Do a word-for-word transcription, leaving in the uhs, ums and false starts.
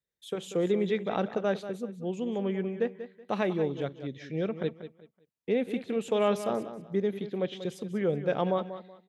söz söylemeyecek ve arkadaşlarınızın bozulmama yönünde daha iyi olacak diye düşünüyorum. Hani benim fikrimi sorarsan benim fikrim açıkçası bu yönde ama